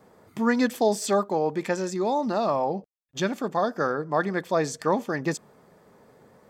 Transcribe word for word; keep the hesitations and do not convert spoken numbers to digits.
bring it full circle because, as you all know, Jennifer Parker, Marty McFly's girlfriend, gets